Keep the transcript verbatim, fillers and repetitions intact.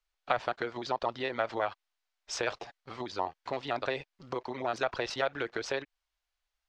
afin que vous entendiez ma voix. Certes, vous en conviendrez, beaucoup moins appréciable que celle